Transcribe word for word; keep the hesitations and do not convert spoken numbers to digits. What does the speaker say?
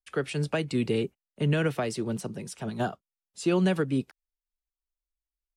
subscriptions by due date and notifies you when something's coming up, so you'll never be